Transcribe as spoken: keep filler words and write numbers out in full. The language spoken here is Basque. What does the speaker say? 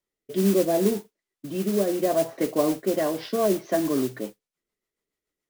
Egingo balu, dirua irabazteko aukera osoa izango luke.